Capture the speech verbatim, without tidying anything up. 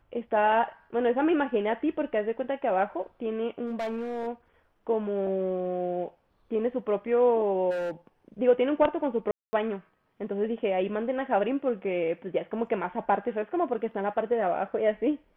Está, bueno, esa me imaginé a ti porque haz de cuenta que abajo tiene un baño como, tiene su propio, digo, tiene un cuarto con su propio baño. Entonces dije, ahí manden a Jabrín porque pues ya es como que más aparte, ¿sabes? Como porque está en la parte de abajo y así.